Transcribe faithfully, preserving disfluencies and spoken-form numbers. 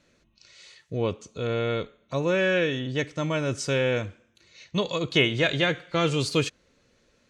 От, е, але, як на мене, це... Ну, окей, я, я кажу з точки